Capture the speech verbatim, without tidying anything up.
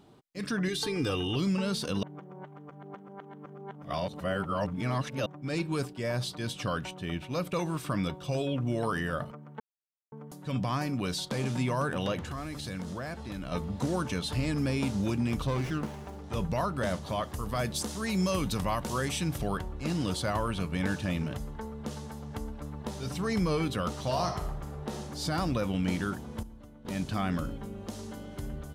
Introducing the luminous made with gas discharge tubes left over from the Cold War era. Combined with state-of-the-art electronics and wrapped in a gorgeous handmade wooden enclosure, the Bar Graph clock provides three modes of operation for endless hours of entertainment. The three modes are clock, sound level meter, and timer.